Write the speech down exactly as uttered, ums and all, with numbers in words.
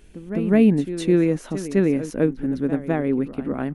The reign of Tullius Hostilius opens with a very wicked rhyme.